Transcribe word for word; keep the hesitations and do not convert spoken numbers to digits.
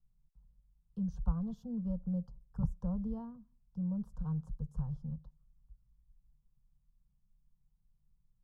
Im Spanischen wird mit Custodia die Monstranz bezeichnet.